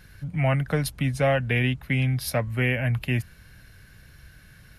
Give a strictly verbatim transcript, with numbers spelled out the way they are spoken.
Monical's Pizza, Dairy Queen, Subway, and Casey's.